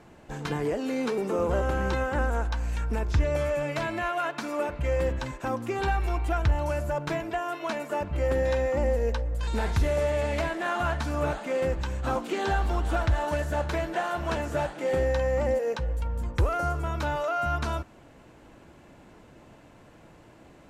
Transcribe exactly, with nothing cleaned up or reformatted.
na yaliumba wapi na chea na watu wake, au kila mtu anaweza penda mwenzake. Na chea na watu wake, au kila mtu anaweza penda mwenzake. Oh mama, oh mama.